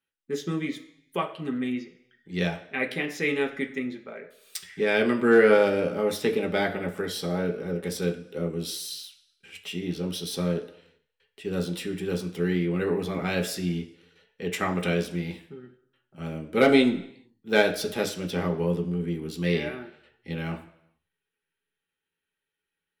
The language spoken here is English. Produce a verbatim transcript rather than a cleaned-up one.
This movie's fucking amazing. Yeah. I can't say enough good things about it. Yeah, I remember uh, I was taken aback when I first saw it. Like I said, I was, geez, I must have saw it two thousand two, two thousand three. Whenever it was on I F C, it traumatized me. Mm-hmm. Um, but I mean, that's a testament to how well the movie was made, yeah. you know?